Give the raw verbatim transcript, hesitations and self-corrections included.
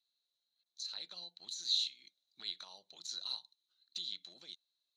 才高不自诩，位高不自傲，地不畏